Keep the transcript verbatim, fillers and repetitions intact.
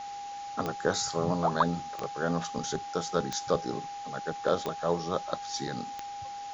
En aquest raonament reprèn els conceptes d'Aristòtil, en aquest cas la causa eficient.